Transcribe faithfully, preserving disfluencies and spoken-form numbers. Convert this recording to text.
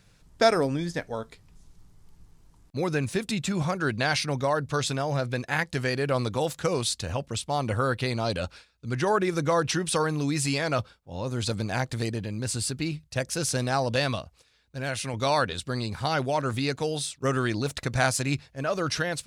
Federal News Network. More than fifty-two hundred National Guard personnel have been activated on the Gulf Coast to help respond to Hurricane Ida. The majority of the Guard troops are in Louisiana, while others have been activated in Mississippi, Texas, and Alabama. The National Guard is bringing high water vehicles, rotary lift capacity, and other transport